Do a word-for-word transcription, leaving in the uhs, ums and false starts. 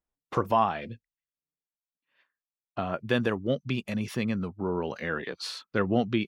provide, uh, then there won't be anything in the rural areas. There won't be